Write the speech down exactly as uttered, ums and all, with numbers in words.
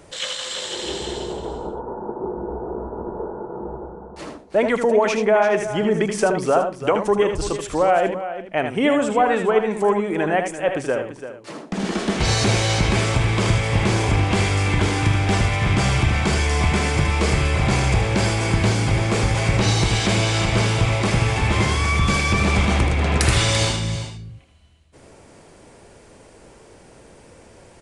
Thank you for watching, guys. Give me a big thumbs up. Don't forget to subscribe. And here is what is waiting for you in the next episode.